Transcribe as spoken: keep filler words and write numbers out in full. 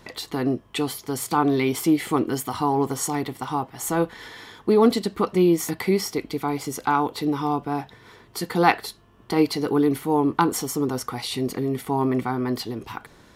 than just the Stanley seafront. There's the whole other side of the harbour. So we wanted to put these acoustic devices out in the harbour to collect data that will inform, answer some of those questions and inform environmental impact.